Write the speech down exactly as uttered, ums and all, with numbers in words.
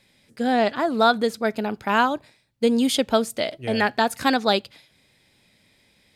good, I love this work and I'm proud, then you should post it. Yeah. And that that's kind of like